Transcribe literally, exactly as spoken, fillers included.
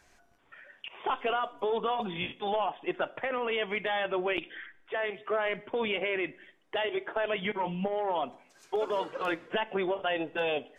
Suck it up, Bulldogs. You lost. It's a penalty every day of the week. James Graham, pull your head in. David Clemmer, you're a moron. Bulldogs got exactly what they deserved.